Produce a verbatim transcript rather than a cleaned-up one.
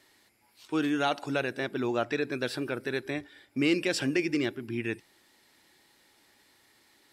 पूरी रात खुला रहता है, यहाँ पे लोग आते रहते हैं, दर्शन करते रहते हैं। मेन क्या संडे के दिन यहाँ पे भीड़ रहती है।